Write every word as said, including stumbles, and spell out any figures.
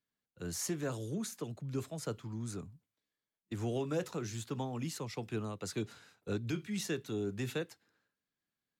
euh, Sévère Rouste en Coupe de France à Toulouse et vous remettre justement en lice en championnat. Parce que euh, depuis cette euh, défaite,